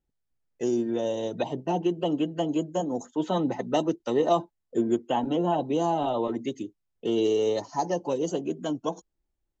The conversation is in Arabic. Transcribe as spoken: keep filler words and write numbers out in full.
ال- بحبها جدا جدا جدا، وخصوصا بحبها بالطريقة اللي بتعملها بيها والدتي. إيه، حاجة كويسة جدا، تحفة.